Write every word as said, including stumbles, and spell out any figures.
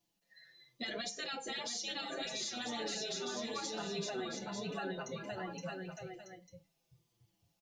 Erbesteratzea sira islamen erlijioso aplika daiteke.